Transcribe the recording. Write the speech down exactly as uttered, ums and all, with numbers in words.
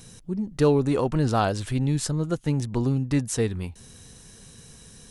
Wouldn't Dilworthy open his eyes if he knew some of the things Balloon did say to me?